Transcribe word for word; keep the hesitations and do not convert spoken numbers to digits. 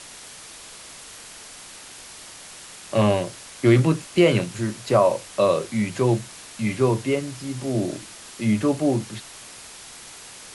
嗯，有一部电影不是叫呃宇宙宇宙编辑部宇宙部